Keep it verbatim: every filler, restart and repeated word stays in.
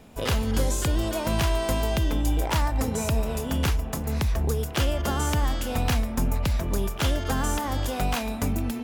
In the city of L A, we keep on rocking, we keep on rocking.